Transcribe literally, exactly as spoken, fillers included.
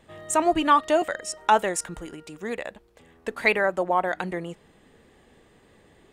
Some will be knocked over, others completely derooted. The crater of the water underneath